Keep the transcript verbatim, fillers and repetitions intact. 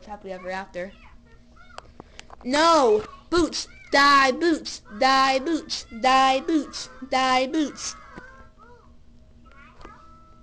happily ever after. No! Boots! Die boots! Die boots! Die boots! Die boots!